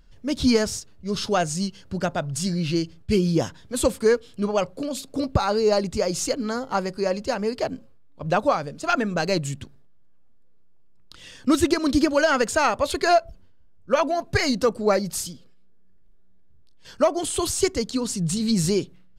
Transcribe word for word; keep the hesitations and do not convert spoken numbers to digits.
Mais qui est-ce yo choisi pour capable diriger pays a? Mais sauf que nous pouvons pas comparer réalité haïtienne nan avec réalité américaine. D'accord avec? C'est pas même bagaille du tout. Nous ti gen moun ki gen problème avec ça parce que lorsqu'on pays tant que Haïti, lorsqu'on société qui aussi divisée